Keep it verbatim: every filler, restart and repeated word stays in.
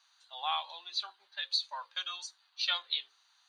allow only certain tips for poodles shown in